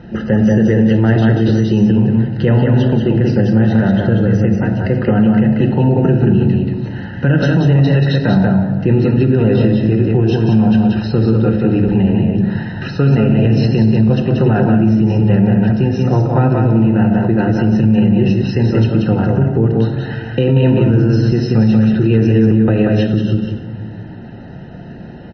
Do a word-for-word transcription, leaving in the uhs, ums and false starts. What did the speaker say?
Portanto, saber mais sobre este síndrome, que é uma das complicações mais graves da doença hepática crónica, e como prevenir. Para responder a esta questão, temos o privilégio de ter hoje connosco o professor doutor Filipe Neri. O professor Neri é assistente hospitalar de medicina interna, pertence ao quadro da unidade de cuidados intermédios do Centro Hospitalar do Porto, é membro das associações portuguesa e europeia de estudos